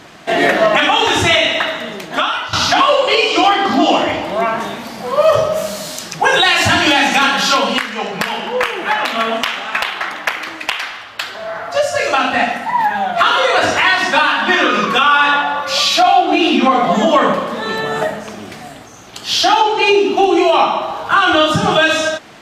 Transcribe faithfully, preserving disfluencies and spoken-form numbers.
Yeah. And Moses said, God, show me your glory. When's the last time you asked God to show him your glory? I don't know. Just think about that. How many of us ask God, literally, God, show me your glory? Show me who you are. I don't know, some of us